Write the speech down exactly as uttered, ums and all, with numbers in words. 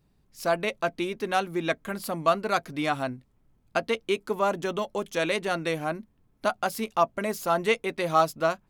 ਸਾਡੇ ਅਤੀਤ ਨਾਲ ਵਿਲੱਖਣ ਸੰਬੰਧ ਰੱਖਦੀਆਂ ਹਨ, ਅਤੇ ਇੱਕ ਵਾਰ ਜਦੋਂ ਉਹ ਚਲੇ ਜਾਂਦੇ ਹਨ, ਤਾਂ ਅਸੀਂ ਆਪਣੇ ਸਾਂਝੇ ਇਤਿਹਾਸ ਦਾ